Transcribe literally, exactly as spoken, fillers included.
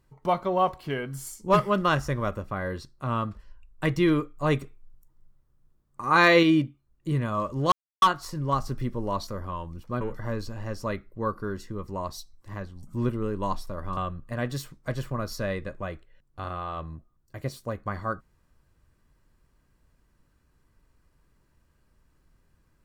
Buckle up, kids. One, one last thing about the fires. Um, I do, like, I, you know, lots and lots of people lost their homes. My has, has like, workers who have lost, has literally lost their home. And I just, I just want to say that, like, um, I guess, like, my heart